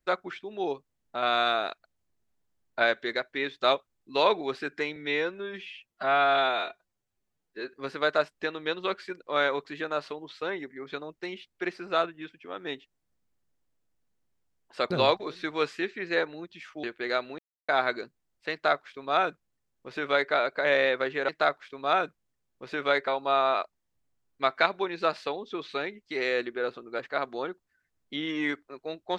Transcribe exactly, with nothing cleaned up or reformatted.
acostumou a, a pegar peso e tal. Logo, você tem menos a você vai estar tendo menos oxi- é, oxigenação no sangue, porque você não tem precisado disso ultimamente. Só que Não, logo, se você fizer muito esforço, pegar muita carga sem estar acostumado, você vai, ca- ca- é, vai gerar, sem estar acostumado, você vai causar uma, uma carbonização no seu sangue, que é a liberação do gás carbônico, e com,